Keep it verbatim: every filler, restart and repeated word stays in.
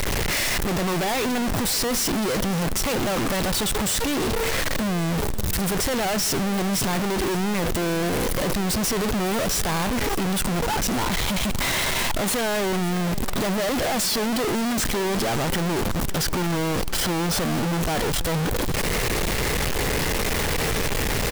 Men der må være en eller anden proces i, at de har talt om, hvad der så skulle ske. Mm. Du fortæller også, at vi har snakket lidt inden, at, øh, at du sådan set ikke nåede at starte, inden du skulle have bare så meget. Altså, øhm, jeg valgte at synge det uden at skrive, at jeg var gravid og skulle føde sådan umiddelbart efter